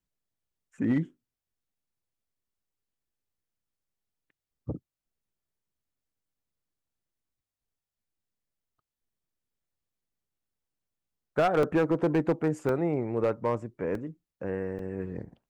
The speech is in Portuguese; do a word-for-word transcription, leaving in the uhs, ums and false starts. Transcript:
Sim. Cara, pior que eu também tô pensando em mudar de mousepad. É...